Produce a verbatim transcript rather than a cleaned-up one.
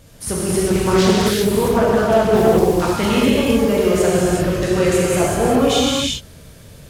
События машины группы Катадову. Автоледия благодарила сотрудников Т П С за помощь.